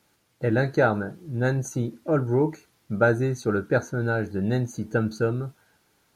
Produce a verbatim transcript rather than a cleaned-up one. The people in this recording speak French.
Elle incarne Nancy Holbrook, basée sur le personnage de Nancy Thompson,